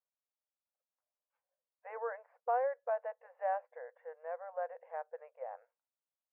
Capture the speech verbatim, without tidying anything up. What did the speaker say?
They were inspired by that disaster to never let it happen again.